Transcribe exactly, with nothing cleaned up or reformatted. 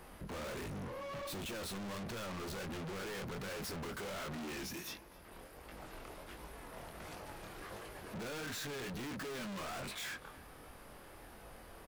Парень, сейчас он вон там на заднем дворе пытается быка объездить. Дальше дикая марш.